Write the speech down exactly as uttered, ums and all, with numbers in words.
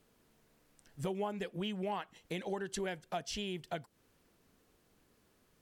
the one that we want in order to have achieved a